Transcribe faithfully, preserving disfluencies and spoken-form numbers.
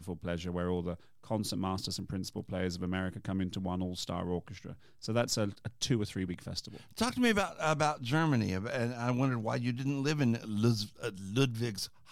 for Pleasure, where all the concertmasters and principal players of America come into one all-star orchestra. So that's a, a two or three-week festival. Talk to me about about Germany, and I wondered why you didn't live in Ludwigshafen.